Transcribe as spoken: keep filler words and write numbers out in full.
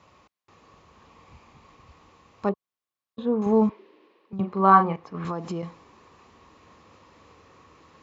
Почему живу, не планет в воде.